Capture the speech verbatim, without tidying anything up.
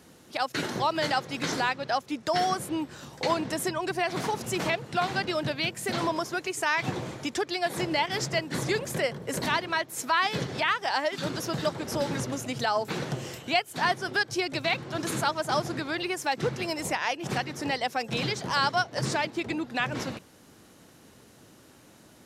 auf die Trommeln, auf die geschlagen wird, auf die Dosen. Und das sind ungefähr so fünfzig Hemdlonger, die unterwegs sind. Und man muss wirklich sagen, die Tuttlinger sind närrisch, denn das Jüngste ist gerade mal zwei Jahre alt und es wird noch gezogen, das muss nicht laufen. Jetzt also wird hier geweckt und das ist auch was Außergewöhnliches, weil Tuttlingen ist ja eigentlich traditionell evangelisch, aber es scheint hier genug Narren zu geben.